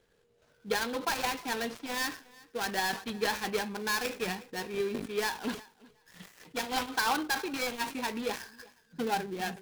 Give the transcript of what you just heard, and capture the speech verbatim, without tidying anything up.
Jangan lupa ya challenge-nya tuh ada tiga hadiah menarik ya dari Olivia yang ulang tahun tapi dia yang ngasih hadiah luar biasa.